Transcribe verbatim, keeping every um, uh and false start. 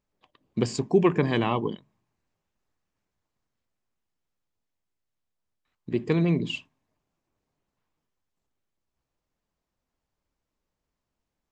بس كوبر كان هيلعبه يعني. بيتكلم انجلش.